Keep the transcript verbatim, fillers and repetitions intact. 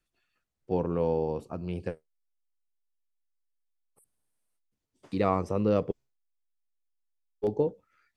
por los administradores, ir avanzando de a poco